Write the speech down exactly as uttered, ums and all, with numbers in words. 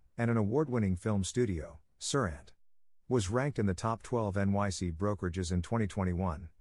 and an award-winning film studio, Surant. Was ranked in the top twelve N Y C brokerages in twenty twenty-one.